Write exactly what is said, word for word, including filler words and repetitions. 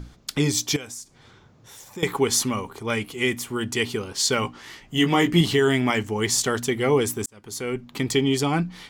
is just thick with smoke. Like, it's ridiculous. So you might be hearing my voice start to go as this episode continues on.